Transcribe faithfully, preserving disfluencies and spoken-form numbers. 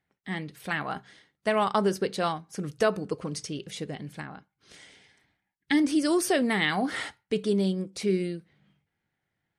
and flour. There are others which are sort of double the quantity of sugar and flour. And he's also now beginning to